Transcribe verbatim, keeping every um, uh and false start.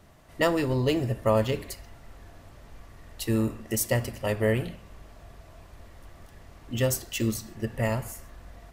Now we will link the project to the static library. Just choose the path